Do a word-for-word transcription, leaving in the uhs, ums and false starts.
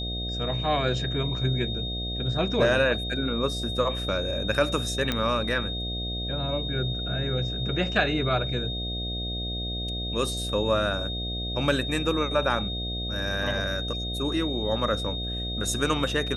صراحة شكله دمه خفيف جدا. انت دخلته لا ولا؟ لا الفيلم بص تحفة، دخلته في السينما اه جامد. يا نهار ابيض، ايوه. انت بيحكي على ايه بقى على كده؟ بص هو هما الاتنين دول ولاد عم، اه. آه، طه دسوقي وعمر عصام، بس بينهم مشاكل